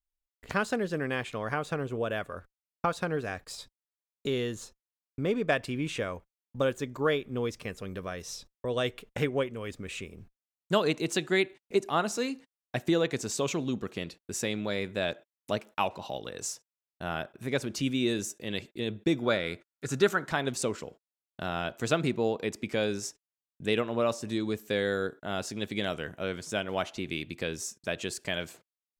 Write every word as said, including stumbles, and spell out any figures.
House Hunters International or House Hunters whatever, House Hunters X is maybe a bad T V show, but it's a great noise canceling device, or like a white noise machine. No, it, it's a great, it honestly, I feel like it's a social lubricant the same way that like alcohol is. Uh, I think that's what T V is in a, in a big way. It's a different kind of social. Uh, for some people, it's because they don't know what else to do with their uh, significant other other than to watch T V, because that just kind of